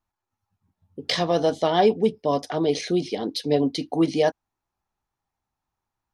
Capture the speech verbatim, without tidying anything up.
Cafodd y ddau wybod am eu llwyddiant mewn digwyddiad